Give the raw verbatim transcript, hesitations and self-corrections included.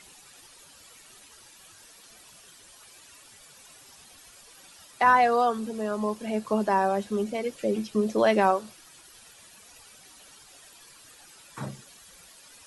Ah, eu amo também o Amor pra Recordar. Eu acho muito interessante, muito legal.